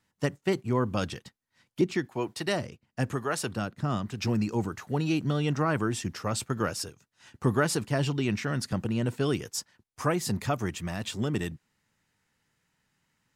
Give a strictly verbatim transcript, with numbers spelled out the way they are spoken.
that fit your budget. Get your quote today at Progressive dot com to join the over twenty-eight million drivers who trust Progressive. Progressive Casualty Insurance Company and Affiliates. Price and coverage match limited.